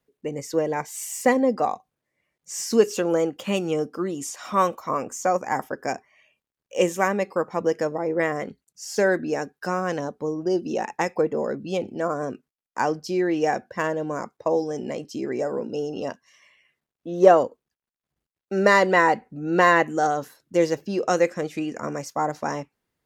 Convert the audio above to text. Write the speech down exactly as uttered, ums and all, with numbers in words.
Venezuela, Senegal, Switzerland, Kenya, Greece, Hong Kong, South Africa, Islamic Republic of Iran, Serbia, Ghana, Bolivia, Ecuador, Vietnam, Algeria, Panama, Poland, Nigeria, Romania. Yo, mad, mad, mad love. There's a few other countries on my Spotify